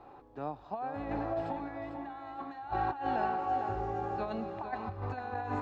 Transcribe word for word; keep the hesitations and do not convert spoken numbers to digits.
Doch heute früh nahm er alles und packte